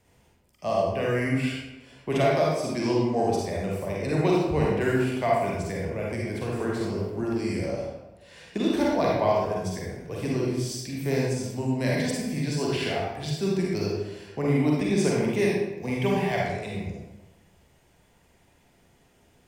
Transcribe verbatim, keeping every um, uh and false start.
uh, Dariush, which I thought this would be a little bit more of a stand-up fight. And it was the point, Dariush was confident in stand-up, but I think that Tony Ferguson looked really, uh, he looked kind of like bothered in stand-up. Like, he looked, his defense, his movement, I just think he just looked shocked. I just still think the, when you would think it's like, when you get, when you don't have it anymore,